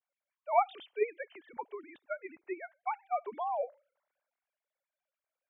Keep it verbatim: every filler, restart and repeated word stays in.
Eu a suspeito é que esse motorista ele tenha passado mal.